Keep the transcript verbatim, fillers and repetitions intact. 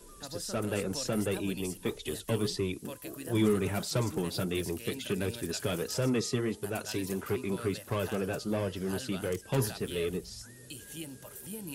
to Sunday and Sunday evening fixtures. Obviously, we already have some form of Sunday evening fixture, notably the Sky Bet Sunday series, but that sees incre increased prize money. That's largely been received very positively, and it's